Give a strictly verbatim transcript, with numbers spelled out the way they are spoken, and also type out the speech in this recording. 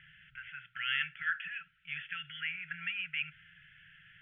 This is Brian, part two. You still believe in me being...